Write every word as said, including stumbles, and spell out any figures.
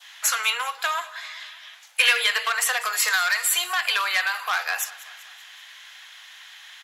Un minuto y luego ya te pones el acondicionador encima y luego ya lo enjuagas.